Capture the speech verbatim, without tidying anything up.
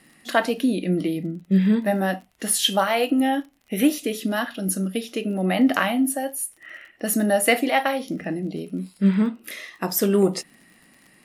Strategie im Leben. Mhm. Wenn man das Schweigen richtig macht und zum richtigen Moment einsetzt, dass man da sehr viel erreichen kann im Leben. Mhm. Absolut.